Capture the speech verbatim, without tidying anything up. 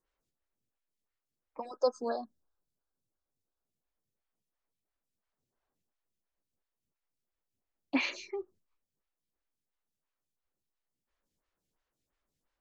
¿Cómo te fue?